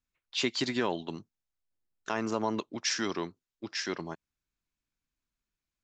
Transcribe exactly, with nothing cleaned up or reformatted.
Çekirge oldum. Aynı zamanda uçuyorum. Uçuyorum.